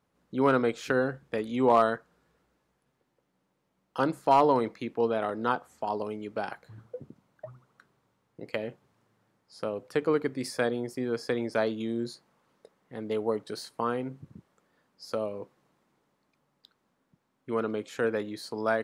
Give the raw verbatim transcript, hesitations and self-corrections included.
you want to make sure that you are unfollowing people that are not following you back. Okay, so take a look at these settings. These are the settings I use, and they work just fine. So you want to make sure that you select